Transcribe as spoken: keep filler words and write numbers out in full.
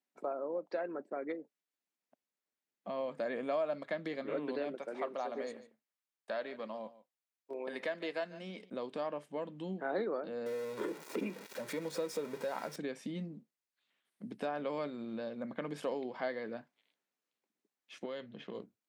فهو بتاع المدفعجيه. اه تقريبا، اللي هو لما كان بيغنوا له الواد بتاع الاغنيه بتاعت الحرب المدفعجيه، مش فاكر اسمه. العالميه تقريبا. اه هو اللي كان بيغني لو تعرف برضو، ايوه آه كان في مسلسل بتاع آسر ياسين بتاع اللي هو ال- لما كانوا بيسرقوا حاجه ده، شواب شواب